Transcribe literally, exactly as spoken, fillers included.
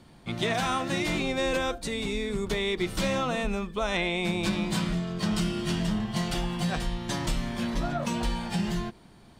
Yeah, I'll leave it up to you, baby, fill in the blank.